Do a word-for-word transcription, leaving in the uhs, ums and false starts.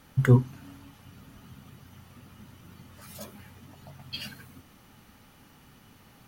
too